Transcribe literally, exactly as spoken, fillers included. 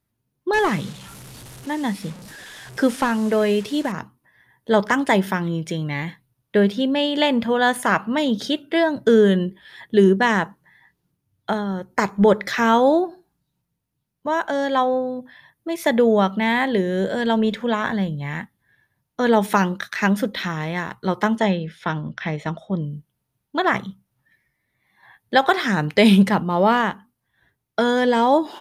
เมื่อไหร่? นั่นน่ะสิ คือฟังโดยที่แบบเราตั้งใจฟังจริง ๆ นะ โดยที่ไม่เล่นโทรศัพท์ ไม่คิดเรื่องอื่น หรือแบบ เอ่อ ตัดบทเขาว่า เออ เราไม่สะดวกนะ หรือ เออ เรามีธุระ อะไรอย่างเงี้ย เออ เราฟัง ค ครั้งสุดท้ายอะ เราตั้งใจฟังใครสักคน เมื่อไหร่? แล้วก็ถาม ตัวเอง กลับมาว่า เออ แล้ว